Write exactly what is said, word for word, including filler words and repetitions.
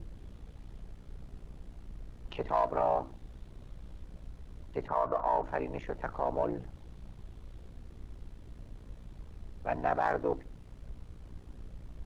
کتاب را کتاب آفرینش و تکامل و نبرد و